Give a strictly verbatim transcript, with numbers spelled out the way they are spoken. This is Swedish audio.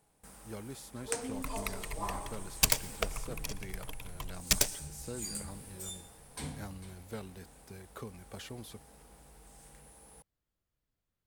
Jag lyssnar ju såklart med, med väldigt stort intresse på det eh, Lennart säger. Han är ju en, en väldigt eh, kunnig person, så